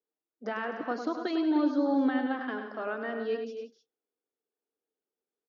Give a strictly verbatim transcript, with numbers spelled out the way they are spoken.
در پاسخ به این موضوع من و همکارانم یک